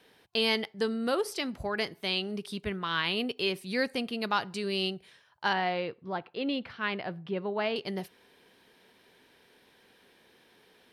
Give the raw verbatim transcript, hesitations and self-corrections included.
And the most important thing to keep in mind if you're thinking about doing uh, like any kind of giveaway in the